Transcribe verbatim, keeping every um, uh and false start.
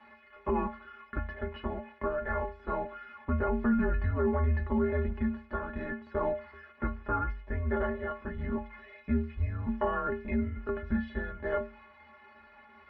of potential burnout. So without further ado, I wanted to go ahead and get started. So the first thing that I have for you, if you are in the position that